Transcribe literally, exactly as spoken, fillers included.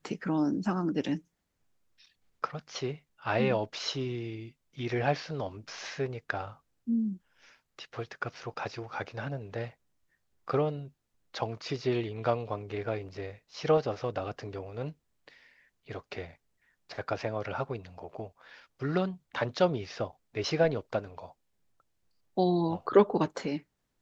같아. 그런 상황들은. 그렇지. 아예 음, 없이 일을 할 수는 없으니까 음, 디폴트 값으로 가지고 가긴 하는데 그런 정치질 인간관계가 이제 싫어져서 나 같은 경우는 이렇게 작가 생활을 하고 있는 거고 물론 단점이 있어. 내 시간이 없다는 거. 어, 어, 그럴 것 같아.